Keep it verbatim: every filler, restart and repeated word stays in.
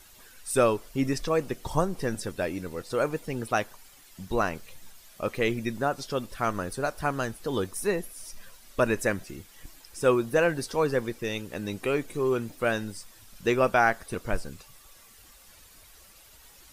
So he destroyed the contents of that universe. So everything is like blank. Okay, he did not destroy the timeline. So that timeline still exists, but it's empty. So Zeta destroys everything, and then Goku and friends, they go back to the present.